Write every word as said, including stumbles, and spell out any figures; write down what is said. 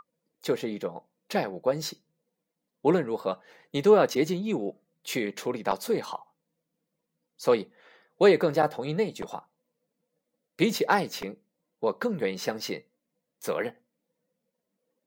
就是一种债务关系。无论如何，你都要竭尽义务去处理到最好。所以，我也更加同意那句话：比起爱情，我更愿意相信责任。